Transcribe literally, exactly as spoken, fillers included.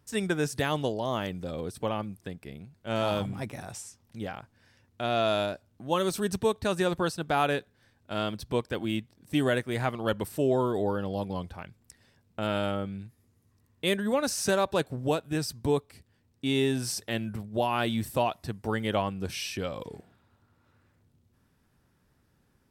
listening to this down the line, though, is what I'm thinking. Um, um, I guess. Yeah. Uh, one of us reads a book, tells the other person about it. Um, it's a book that we theoretically haven't read before or in a long, long time. Um, Andrew, you want to set up like what this book is and why you thought to bring it on the show?